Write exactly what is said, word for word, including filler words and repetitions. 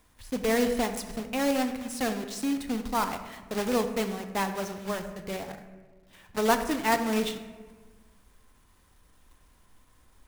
Just a very fence with an airy unconcern which seemed to imply that a little thing like that wasn't worth the dare. Reluctant admiration